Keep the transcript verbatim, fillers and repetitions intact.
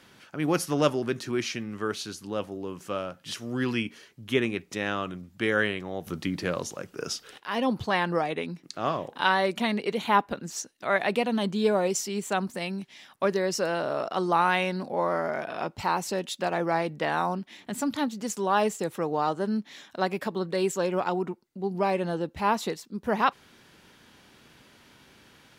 I mean, what's the level of intuition versus the level of uh, just really getting it down and burying all the details like this? I don't plan writing. Oh. I kind of, it happens. Or I get an idea or I see something or there's a, a line or a passage that I write down. And sometimes it just lies there for a while. Then like a couple of days later, I would will write another passage. Perhaps